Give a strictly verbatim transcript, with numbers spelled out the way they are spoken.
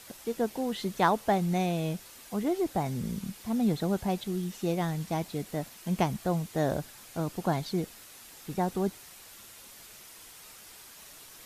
这个故事脚本呢，我觉得日本他们有时候会拍出一些让人家觉得很感动的，呃，不管是比较多